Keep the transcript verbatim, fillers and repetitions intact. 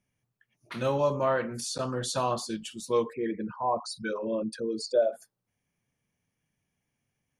Noah Martin Summer Sausage was located in Hawkesville until his death.